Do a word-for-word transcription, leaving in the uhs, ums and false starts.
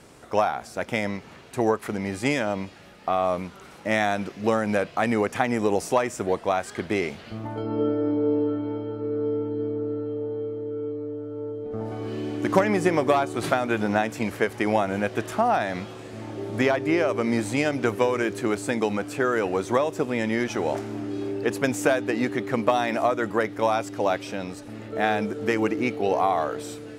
glass. I came to work for the museum um, and learned that I knew a tiny little slice of what glass could be. The Corning Museum of Glass was founded in nineteen fifty-one, and at the time, the idea of a museum devoted to a single material was relatively unusual. It's been said that you could combine other great glass collections and they would equal ours.